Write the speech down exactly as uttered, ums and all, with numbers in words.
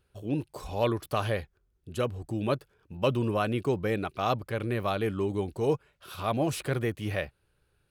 خون کھول اٹھتا ہے جب حکومت بدعنوانی کو بے نقاب کرنے والے لوگوں کو خاموش کر دیتی ہے۔